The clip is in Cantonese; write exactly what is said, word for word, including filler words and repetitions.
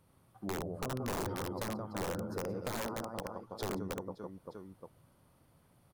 黃昏露氣浸，兩者皆不覺，最毒最毒